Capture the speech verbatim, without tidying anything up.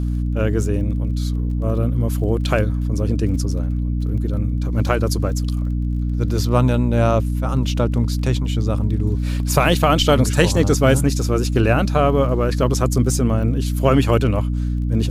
äh, gesehen und war dann immer froh, Teil von solchen Dingen zu sein und irgendwie dann meinen Teil dazu beizutragen. Also das waren dann ja veranstaltungstechnische Sachen, die du... Das war eigentlich Veranstaltungstechnik, das war jetzt nicht das, was ich gelernt habe, aber ich glaube, das hat so ein bisschen mein... Ich freue mich heute noch, wenn ich